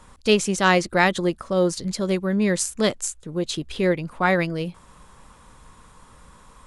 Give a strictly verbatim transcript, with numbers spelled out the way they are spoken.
Stacy's eyes gradually closed until they were mere slits through which he peered inquiringly.